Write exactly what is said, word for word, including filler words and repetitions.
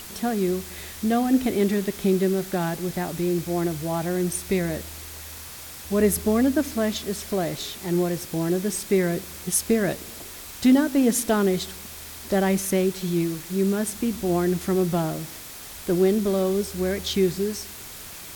I tell you, no one can enter the kingdom of God without being born of water and spirit. What is born of the flesh is flesh, and what is born of the spirit is spirit. Do not be astonished that I say to you, you must be born from above. The wind blows where it chooses,